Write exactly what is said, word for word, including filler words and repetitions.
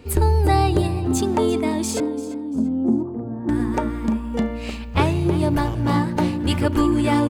从那眼睛一到心怀，哎呦妈妈，你可不要